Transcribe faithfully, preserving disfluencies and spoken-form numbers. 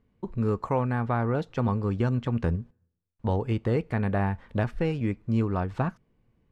ngừa coronavirus cho mọi người dân trong tỉnh. Bộ Y tế Canada đã phê duyệt nhiều loại vaccine